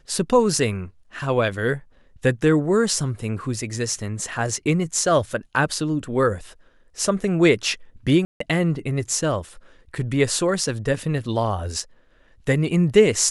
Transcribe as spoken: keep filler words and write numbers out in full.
Supposing, however, that there were something whose existence has in itself an absolute worth, something which, being an end in itself, could be a source of definite laws, then in this